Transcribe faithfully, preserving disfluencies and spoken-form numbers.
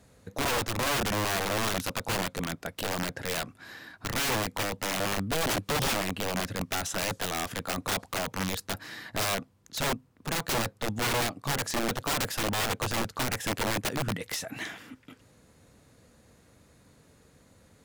Kuulutin Raudenmaalla noin sata kolmekymmentä kilometriä rannikolta ja noin viiden tuhannen kilometrin päässä Etelä-Afrikan Kap-kaupungista. Se on rakennettu vuonna kahdeksankymmentäkahdeksan, vai oliko se nyt kahdeksankymmentäyhdeksän?